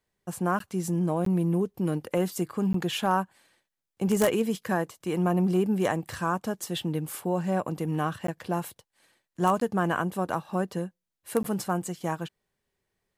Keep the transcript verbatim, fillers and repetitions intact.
was nach diesen neun Minuten und elf Sekunden geschah, in dieser Ewigkeit, die in meinem Leben wie ein Krater zwischen dem Vorher und dem Nachher klafft, lautet meine Antwort auch heute, fünfundzwanzig Jahre später.